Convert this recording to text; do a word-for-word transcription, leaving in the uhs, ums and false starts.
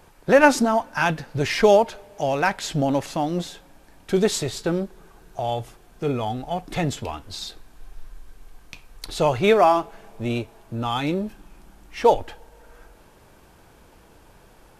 Let us now add the short or lax monophthongs to the system of the long or tense ones. So here are the nine short.